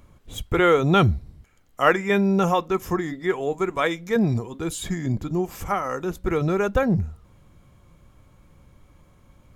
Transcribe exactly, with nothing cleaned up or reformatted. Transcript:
Sprøne. Elgen hadde flyget over veigen, og det synte noe fæle sprøne, redderen.